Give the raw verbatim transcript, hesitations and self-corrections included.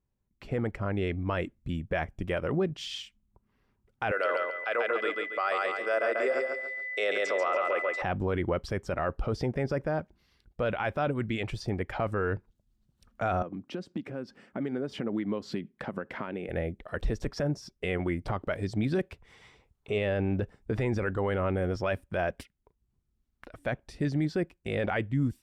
Kim and Kanye might be back together, which I don't know. I don't, I don't really, really buy into that idea. And, and it's a lot of like, like tabloidy websites that are posting things like that. But I thought it would be interesting to cover um, just because, I mean, in this channel, we mostly cover Kanye in an artistic sense, and we talk about his music and the things that are going on in his life that affect his music. And I do